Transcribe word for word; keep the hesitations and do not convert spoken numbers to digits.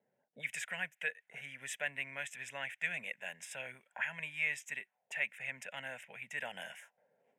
You've described that he was spending most of his life doing it then, so how many years did it take for him to unearth what he did unearth?